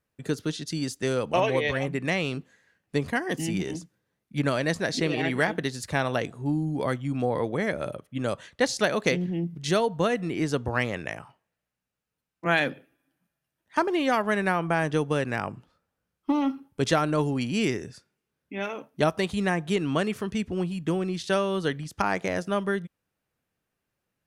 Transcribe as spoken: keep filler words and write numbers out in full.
because Pusha T is still a oh, more yeah. branded name than Currency mm-hmm. is. You know, and that's not shaming yeah, any rapper. It's just kind of like, who are you more aware of? You know, that's just like, okay, mm-hmm. Joe Budden is a brand now. Right. How many of y'all running out and buying Joe Budden albums? Hmm. But y'all know who he is. Yeah. Y'all think he not getting money from people when he doing these shows or these podcast numbers?